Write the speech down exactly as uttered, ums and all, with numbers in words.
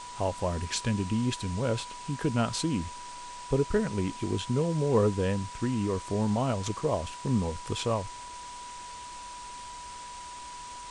How far it extended east and west he could not see, but apparently it was no more than three or four miles across from north to south.